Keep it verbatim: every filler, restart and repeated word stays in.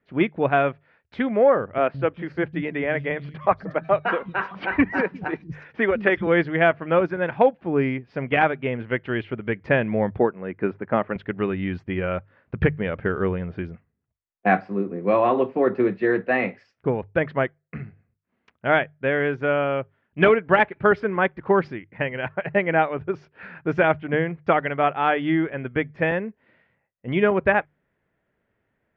This week we'll have two more uh, sub two fifty Indiana games to talk about. see, see what takeaways we have from those, and then hopefully some Gavitt games victories for the Big Ten, more importantly, because the conference could really use the uh, the pick-me-up here early in the season. Absolutely. Well, I'll look forward to it, Jared. Thanks. Cool. Thanks, Mike. All right. There is a noted bracket person, Mike DeCourcy, hanging out, hanging out with us this afternoon, talking about I U and the Big Ten. And you know what that